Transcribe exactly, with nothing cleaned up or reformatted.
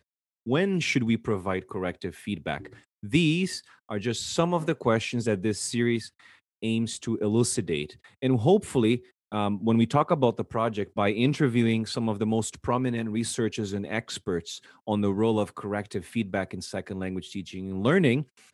When should we provide corrective feedback? These are just some of the questions that this series aims to elucidate. And hopefully, um, when we talk about the project, by interviewing some of the most prominent researchers and experts on the role of corrective feedback in second language teaching and learning,